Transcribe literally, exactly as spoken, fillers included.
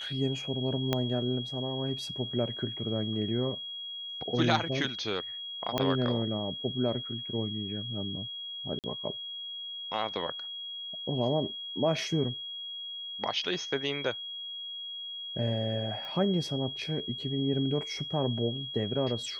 Yeni sorularımla geldim sana ama hepsi popüler kültürden geliyor. O Popüler yüzden kültür. Hadi aynen bakalım. öyle abi. Popüler kültür oynayacağım yandan. Hadi bakalım. Hadi bak. O zaman başlıyorum. Başla istediğinde. Ee, hangi sanatçı iki bin yirmi dört Super Bowl devre arası